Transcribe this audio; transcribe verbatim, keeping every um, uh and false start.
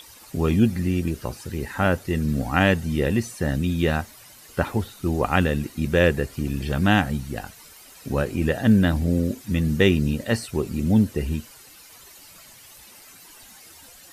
ويدلي بتصريحات معادية للسامية تحث على الإبادة الجماعية، وإلى أنه من بين أسوأ منتهك